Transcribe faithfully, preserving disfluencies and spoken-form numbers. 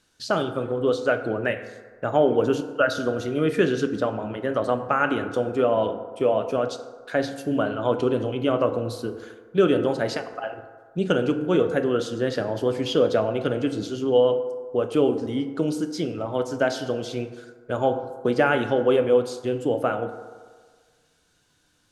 上一份工作是在国内，然后我就是住在市中心，因为确实是比较忙，每天早上八点钟就要就要就要开始出门，然后九点钟一定要到公司，六点钟才下班。你可能就不会有太多的时间想要说去社交，你可能就只是说我就离公司近，然后是在市中心，然后回家以后我也没有时间做饭，我